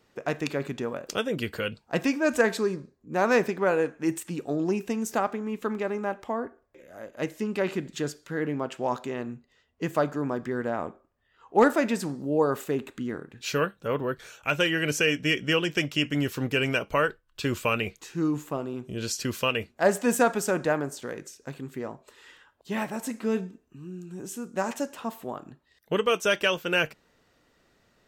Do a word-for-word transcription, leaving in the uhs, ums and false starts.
I think I could do it. I think you could. I think that's actually, now that I think about it, it's the only thing stopping me from getting that part. I, I think I could just pretty much walk in if I grew my beard out. Or if I just wore a fake beard. Sure, that would work. I thought you were going to say the the only thing keeping you from getting that part, too funny. Too funny. You're just too funny. As this episode demonstrates, I can feel. Yeah, that's a good... This is, that's a tough one. What about Zach Galifianakis?